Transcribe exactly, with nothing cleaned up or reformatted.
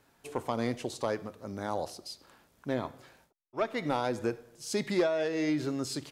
for financial statement analysis. Now, recognize that C P As and the security